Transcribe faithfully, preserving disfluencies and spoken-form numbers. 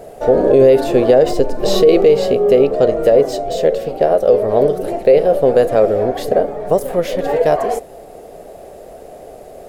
U heeft zojuist het C B C T kwaliteitscertificaat overhandigd gekregen van wethouder Hoekstra. Wat voor certificaat is het?